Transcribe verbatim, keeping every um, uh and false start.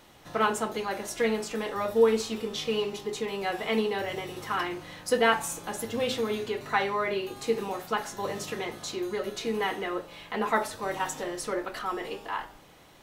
But on something like a string instrument or a voice, you can change the tuning of any note at any time. So that's a situation where you give priority to the more flexible instrument to really tune that note, and the harpsichord has to sort of accommodate that.